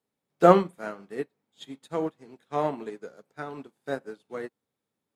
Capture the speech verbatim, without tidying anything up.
Dumbfounded, she told him calmly that a pound of feathers weighed